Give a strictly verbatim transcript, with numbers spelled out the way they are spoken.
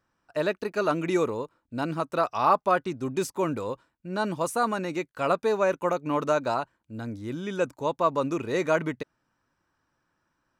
Electrical ಅಂಗ್ಡಿಯೋರು ನನ್ಹತ್ರ ಆ ಪಾಟಿ ದುಡ್ಡಿಸ್ಕೊಂಡು ನನ್ ಹೊಸ ಮನೆಗೆ ಕಳಪೆ ವೈರ್ ಕೊಡಕ್ ನೋಡ್ದಾಗ ನಂಗ್ ಎಲ್ಲಿಲ್ಲದ್ ಕೋಪ ಬಂದು ರೇಗಾಡ್ಬಿಟ್ಟೆ.